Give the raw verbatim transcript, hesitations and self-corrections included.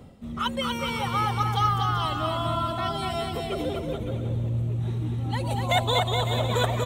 Ambil! Ah, makan! Lagi!